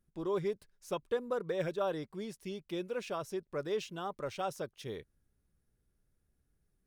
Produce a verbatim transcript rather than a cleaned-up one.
પુરોહિત September બે હજાર એકવીસથી કેન્દ્રશાસિત પ્રદેશના પ્રશાસક છે.